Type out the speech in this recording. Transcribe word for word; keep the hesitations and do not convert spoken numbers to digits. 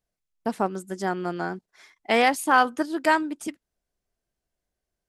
kafamızda canlanan. Eğer saldırgan bir tip